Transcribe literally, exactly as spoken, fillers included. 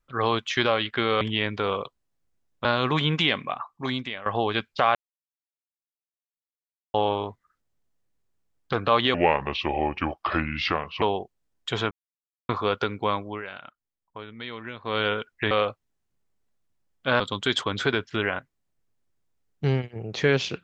然后去到一个烟的呃录音点吧，录音点，然后我就扎，哦，等到夜晚的时候就可以享受，就是任何灯光污染，或者没有任何人的呃那种最纯粹的自然。嗯，确实。